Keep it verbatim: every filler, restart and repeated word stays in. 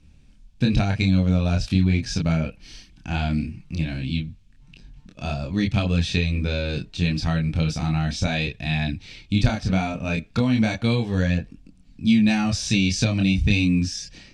been talking over the last few weeks about, um, you know, you uh, republishing the James Harden post on our site, and you talked about like going back over it. You now see so many things